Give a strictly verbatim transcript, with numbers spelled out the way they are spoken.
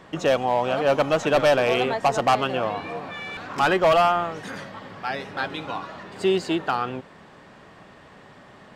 正喎，有有咁多士多啤梨，八十八蚊啫喎。買呢個啦。買買邊個啊？芝士蛋。